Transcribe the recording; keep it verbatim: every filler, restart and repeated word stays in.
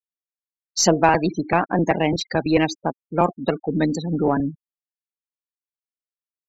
Se'l va edificar en terrenys que havien estat l'hort del convent de Sant Joan.